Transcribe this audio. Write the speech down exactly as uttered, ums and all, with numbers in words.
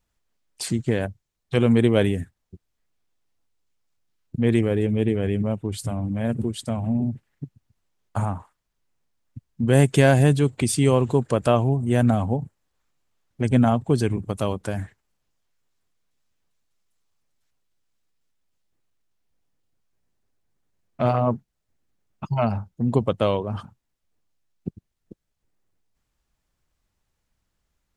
ठीक है यार। चलो मेरी बारी है। मेरी बारी है मेरी बारी है मैं पूछता हूँ मैं पूछता हूँ। हाँ। वह क्या है जो किसी और को पता हो या ना हो, लेकिन आपको जरूर पता होता है। आ, हाँ, तुमको पता होगा।